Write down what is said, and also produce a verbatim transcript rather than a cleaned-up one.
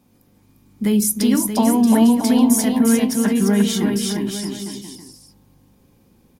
They still all maintain separate operations.